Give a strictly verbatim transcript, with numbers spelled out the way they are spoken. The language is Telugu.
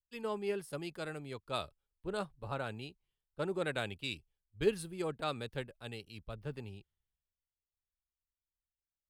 పాలినామియల్ సమీకరణం యొక్క పునఃభారాన్ని కనుగొనడానికి బిర్జ్ వియెటా మెథడ్ అనే ఈ పద్ధతిని